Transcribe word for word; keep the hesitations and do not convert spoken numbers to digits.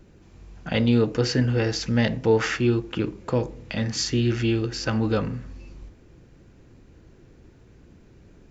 I knew A Person Who has Met Both Phey Yew Kok and Se Ve Shanmugam